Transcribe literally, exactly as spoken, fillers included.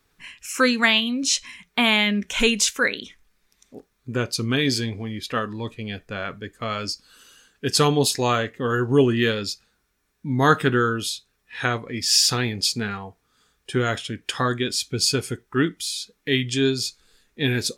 free range and cage free. That's amazing when you start looking at that, because it's almost like, or it really is, marketers have a science now to actually target specific groups, ages, and it's